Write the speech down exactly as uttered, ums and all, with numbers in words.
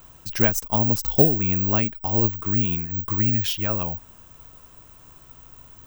is dressed almost wholly in light olive green and greenish yellow.